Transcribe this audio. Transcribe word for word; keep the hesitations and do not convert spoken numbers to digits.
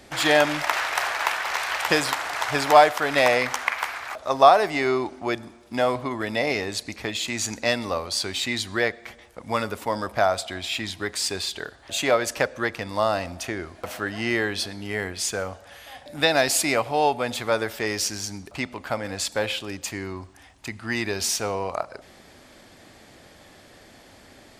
Jim, his, his wife Renee. A lot of you would know who Renee is because she's an Enloe, so she's Rick, one of the former pastors. She's Rick's sister. She always kept Rick in line too for years and years. So then I see a whole bunch of other faces and people coming especially to to greet us. So